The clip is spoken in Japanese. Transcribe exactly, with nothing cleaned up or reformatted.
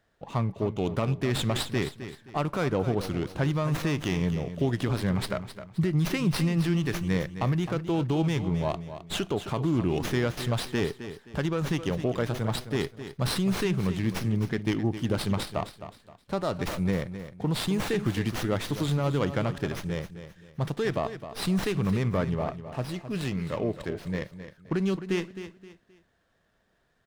犯行と断定しまして、アルカイダを保護するタリバン政権への攻撃を始めました。で、にせんいちねん中にですね、アメリカと同盟軍は首都カブールを制圧しまして、タリバン政権を崩壊させまして、まあ、新政府の樹立に向けて動き出しました。ただですね、この新政府樹立が一筋縄ではいかなくてですね、まあ、例えば新政府のメンバーにはタジク人が多くてですね、これによって